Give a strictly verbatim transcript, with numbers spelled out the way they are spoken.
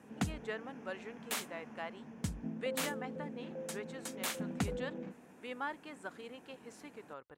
کے German version کی ہدایت کاری وجیا مہتا نے ریچز نیشنل تھیٹر بیمار کے ذخیرے کے حصے کے طور پر